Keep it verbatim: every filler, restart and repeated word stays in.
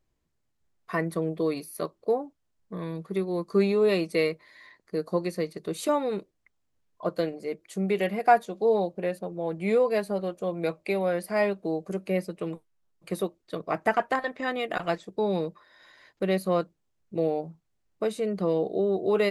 반 정도 있었고, 음, 그리고 그 이후에 이제 그 거기서 이제 또 시험 어떤 이제 준비를 해가지고 그래서 뭐 뉴욕에서도 좀 몇 개월 살고 그렇게 해서 좀 계속 좀 왔다 갔다 하는 편이라 가지고 그래서 뭐 훨씬 더 오,